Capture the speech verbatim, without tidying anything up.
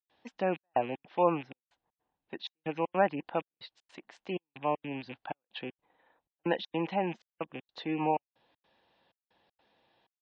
Miss Dobell informs us that she has already published sixteen volumes of poetry, and that she intends to publish two more.